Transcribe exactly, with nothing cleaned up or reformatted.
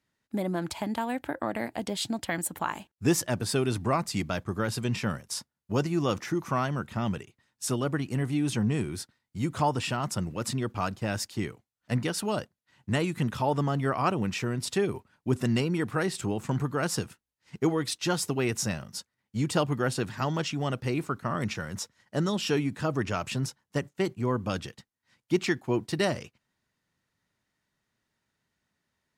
Minimum ten dollars per order. Additional terms apply. This episode is brought to you by Progressive Insurance. Whether you love true crime or comedy, celebrity interviews or news, you call the shots on what's in your podcast queue. And guess what? Now you can call them on your auto insurance too with the Name Your Price tool from Progressive. It works just the way it sounds. You tell Progressive how much you want to pay for car insurance, and they'll show you coverage options that fit your budget. Get your quote today.